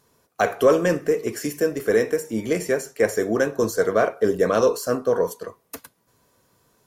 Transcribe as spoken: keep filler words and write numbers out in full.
Actualmente existen diferentes iglesias que aseguran conservar el llamado Santo Rostro.